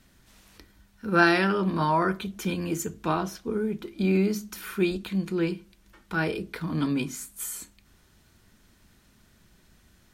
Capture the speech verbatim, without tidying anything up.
While marketing is a buzzword used frequently by economists.